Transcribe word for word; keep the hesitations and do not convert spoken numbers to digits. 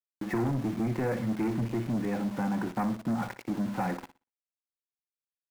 Mission behielt er im Wesentlichen während seiner gesamten aktiven Zeit.